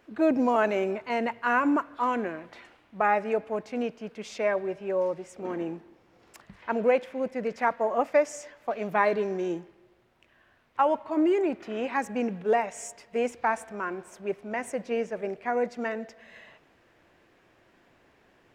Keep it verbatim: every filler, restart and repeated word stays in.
Good morning, and I'm honored by the opportunity to share with you all this morning. I'm grateful to the chapel office for inviting me. Our community has been blessed these past months with messages of encouragement